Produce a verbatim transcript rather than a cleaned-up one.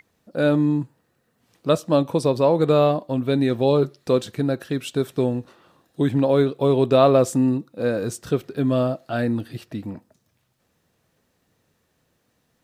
Ähm, lasst mal einen Kuss aufs Auge da und wenn ihr wollt, Deutsche Kinderkrebsstiftung, ruhig einen Euro dalassen. Äh, es trifft immer einen richtigen.